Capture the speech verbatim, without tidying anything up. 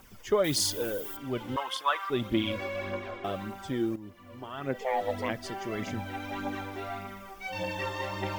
choice uh, would most likely be um, to monitor the tax situation